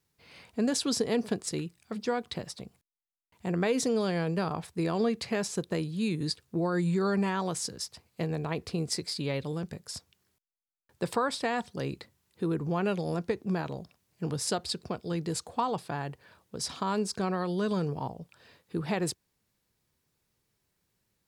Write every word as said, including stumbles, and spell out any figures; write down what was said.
And this was the infancy of drug testing. And amazingly enough, the only tests that they used were urinalysis in the nineteen sixty-eight Olympics. The first athlete who had won an Olympic medal and was subsequently disqualified was Hans Gunnar Liljenwall, who had his